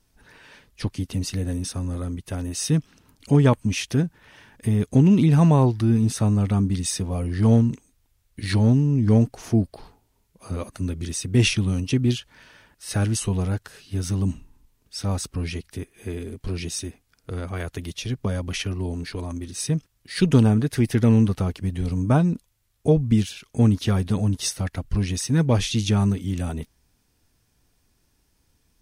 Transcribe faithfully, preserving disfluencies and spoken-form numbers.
çok iyi temsil eden insanlardan bir tanesi. O yapmıştı. Ee, onun ilham aldığı insanlardan birisi var. John, John Yong-Fook adında birisi. beş yıl önce bir servis olarak yazılım SaaS projekti, e, projesi e, hayata geçirip bayağı başarılı olmuş olan birisi. Şu dönemde Twitter'dan onu da takip ediyorum ben. O bir on iki ayda on iki startup projesine başlayacağını ilan etti.